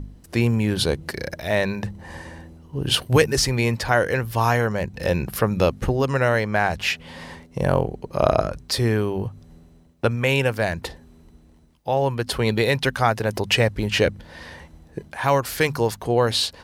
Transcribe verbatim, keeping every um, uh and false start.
theme music and just witnessing the entire environment, and from the preliminary match, you know, uh, to the main event, all in between, the Intercontinental Championship. Howard Finkel, of course,